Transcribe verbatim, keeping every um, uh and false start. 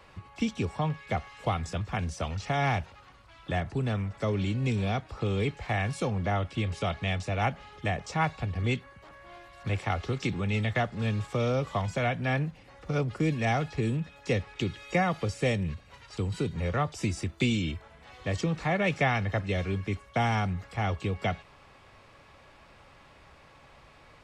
ที่เกี่ยวข้องกับความสัมพันธ์สองชาติและผู้นำเกาหลีเหนือเผยแผนส่งดาวเทียมสอดแนมสหรัฐและชาติพันธมิตรในข่าวธุรกิจวันนี้นะครับเงินเฟ้อของสหรัฐนั้นเพิ่มขึ้นแล้วถึง เจ็ดจุดเก้าเปอร์เซ็นต์ สูงสุดในรอบสี่สิบปีและช่วงท้ายรายการนะครับอย่าลืมติดตามข่าวเกี่ยวกับ